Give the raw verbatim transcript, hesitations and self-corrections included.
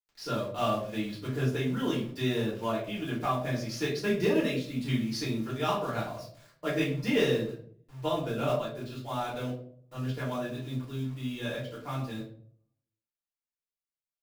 So of these, because they really did, like, even in Final Fantasy six, they did an H D two D scene for the Opera House. Like, they did bump it up. Like, that's just why I don't understand why they didn't include the uh, extra content.